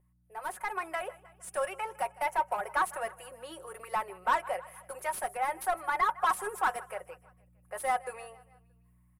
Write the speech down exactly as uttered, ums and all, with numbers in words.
नमस्कार मंडळी, Storytel कट्ट्याच्या podcast वरती मी उर्मिला निंबाळकर तुमच्या सगळ्यांचं मनापासून स्वागत करते. कसे आहात तुम्ही?